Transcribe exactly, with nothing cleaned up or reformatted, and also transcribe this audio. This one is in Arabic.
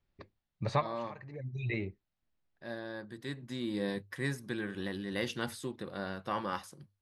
بس انا ما اعرفش اه. الحركه دي بيعملوها ليه. آه، بتدي آه، كريسب لل- للعيش نفسه، بتبقى طعمه احسن.